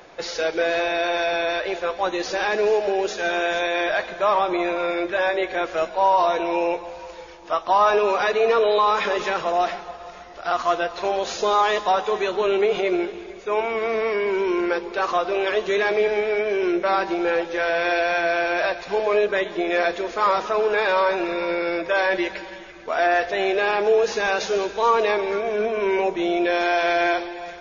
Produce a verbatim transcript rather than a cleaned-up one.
السماء فقد سألوا موسى أكبر من ذلك فقالوا, فقالوا أرنا الله جهرة فأخذتهم الصاعقة بظلمهم ثم اتخذوا العجل من بعد ما جاءتهم البينات فعفونا عن ذلك وآتينا موسى سلطانا مبينا.